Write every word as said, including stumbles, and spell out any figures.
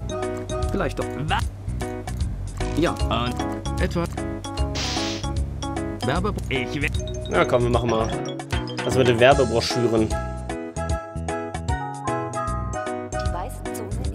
Vielleicht doch. Was? Ja. Und etwa. Werbe... Ich will... Na komm, wir machen mal. Also mit den Werbebroschüren.